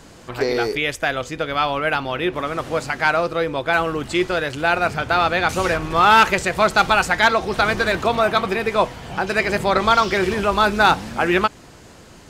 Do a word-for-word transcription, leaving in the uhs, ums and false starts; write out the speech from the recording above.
Que... la fiesta, el osito que va a volver a morir. Por lo menos puede sacar otro, invocar a un Luchito. El Slardar saltaba Vega sobre Mage. Se fosta para sacarlo justamente del combo del campo cinético antes de que se formara, aunque el Gris lo manda al mismo.